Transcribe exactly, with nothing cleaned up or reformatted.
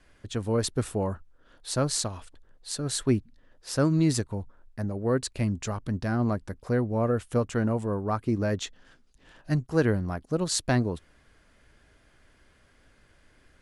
Such a voice before, so soft, so sweet, so musical, and the words came dropping down like the clear water filtering over a rocky ledge and glittering like little spangles